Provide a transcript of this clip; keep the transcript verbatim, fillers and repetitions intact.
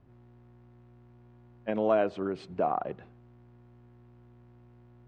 and Lazarus died.